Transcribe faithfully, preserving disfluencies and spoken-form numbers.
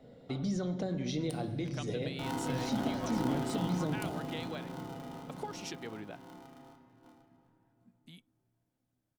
Les Byzantins du général Bélisaire, elle fit partie de l'Empire byzantin. Of course you should be able to do that.